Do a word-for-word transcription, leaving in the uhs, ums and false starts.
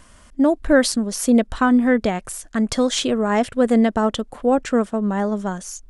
No person was seen upon her decks until she arrived within about a quarter of a mile of us.